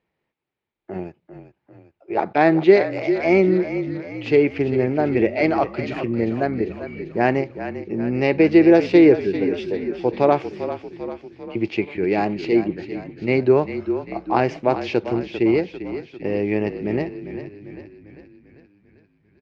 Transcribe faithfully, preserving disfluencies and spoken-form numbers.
Evet, evet, evet. Ya, bence e en şey filmlerinden biri, en akıcı filmlerinden biri. Yani, NBC biraz şey yapıyor tabii, işte, fotoğraf gibi çekiyor. Yani, şey gibi, neydi o? A Ice White Shot'ın şeyi, eee, yönetmeni.